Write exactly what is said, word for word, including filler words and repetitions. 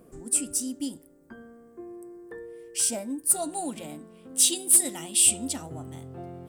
不去疾病。神做牧人，亲自来寻找我们，